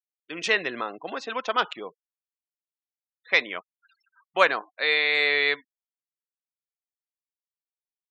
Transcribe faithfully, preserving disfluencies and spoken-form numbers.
de un gentleman, como es el Bocha Maschio. Genio. Bueno, eh...